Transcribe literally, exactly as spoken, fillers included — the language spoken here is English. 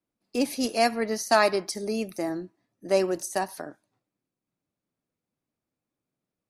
If he ever decided to leave them, they would suffer.